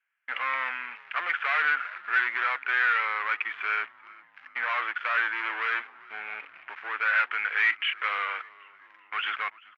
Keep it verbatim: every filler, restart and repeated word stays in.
Um, I'm excited, ready to get out there. Uh, like you said, you know, I was excited either way. When, before that happened to H, uh, I was just gonna